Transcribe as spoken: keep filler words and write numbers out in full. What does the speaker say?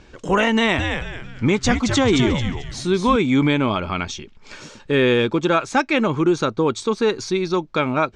これねめちゃくちゃいいよ。すごい夢のある話。えー、こちら鮭のふるさと千歳水族館が